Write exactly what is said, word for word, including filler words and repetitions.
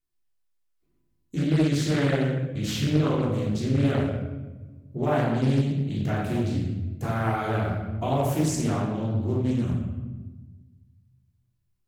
ilé-iṣẹ́ ìṣúná nàìjíríà wà ní ìdàkejì tààrà ọ́fíìsì àwọn gómìnà.